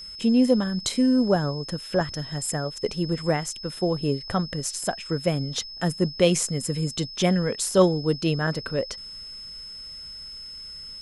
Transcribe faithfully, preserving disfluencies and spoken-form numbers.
She knew the man too well to flatter herself that he would rest before he had compassed such revenge as the baseness of his degenerate soul would deem adequate.